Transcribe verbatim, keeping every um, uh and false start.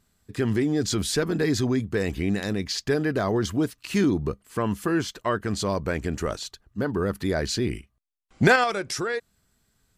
The convenience of seven days a week banking and extended hours with Cube from First Arkansas Bank and Trust. Member F D I C. Now to trade.